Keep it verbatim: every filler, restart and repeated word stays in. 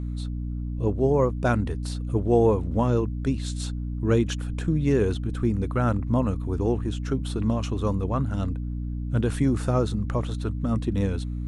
A war of bandits, a war of wild beasts, raged for two years between the Grand Monarch with all his troops and marshals on the one hand, and a few thousand Protestant mountaineers